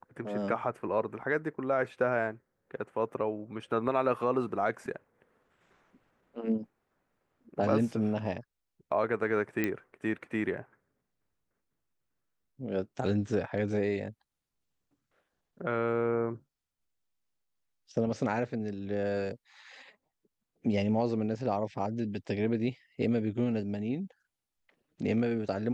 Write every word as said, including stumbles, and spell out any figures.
تمشي اه. تكحت في الارض، الحاجات دي كلها عشتها يعني. كانت فترة ومش ندمان عليها خالص، بالعكس يعني. مم. اتعلمت بس منها يعني. اه كده كده كتير كتير كتير يعني. اتعلمت زي- حاجات زي ايه يعني؟ أه... بس انا مثلا عارف ان ال... يعني معظم الناس اللي اعرفها عدت بالتجربة دي، يا اما بيكونوا ندمانين، يا اما بيتعلموا